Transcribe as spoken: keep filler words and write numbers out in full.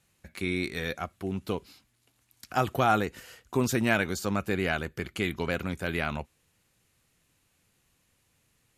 che eh, appunto al quale consegnare questo materiale, perché il governo italiano